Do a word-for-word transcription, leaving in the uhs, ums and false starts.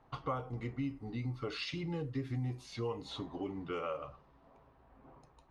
benachbarten Gebieten liegen verschiedene Definitionen zugrunde.